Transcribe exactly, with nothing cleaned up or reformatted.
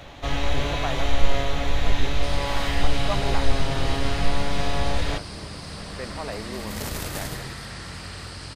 เข้าไปแล้วมันก็ไม่หลับเป็นเพราะไหลรู